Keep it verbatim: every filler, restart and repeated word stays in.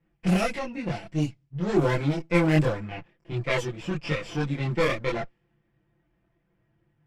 Tra i candidati, due uomini e una donna, che in caso di successo diventerebbe la